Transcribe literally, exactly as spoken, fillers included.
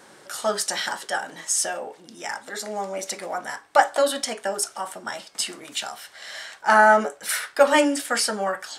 close to half done. So yeah, there's a long ways to go on that. But those would take those off of my to reach shelf. Um, going for some more